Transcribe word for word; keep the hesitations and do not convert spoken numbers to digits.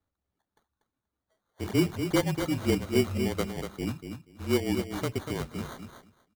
zéro zéro